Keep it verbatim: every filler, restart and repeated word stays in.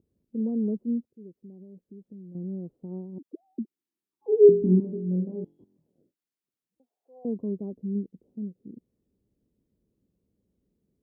When one listens to its never-ceasing murmur of far out, the soul goes out to meet eternity.